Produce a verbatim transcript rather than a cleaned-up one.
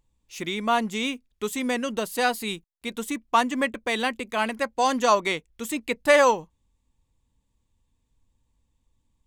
ਸ੍ਰੀਮਾਨ ਜੀ, ਤੁਸੀਂ ਮੈਨੂੰ ਦੱਸਿਆ ਸੀ ਕੀ ਤੁਸੀਂ ਪੰਜ ਮਿੰਟ ਪਹਿਲਾਂ ਟਿਕਾਣੇ 'ਤੇ ਪਹੁੰਚ ਜਾਓਗੇ ਤੁਸੀਂ ਕਿੱਥੇ ਹੋ?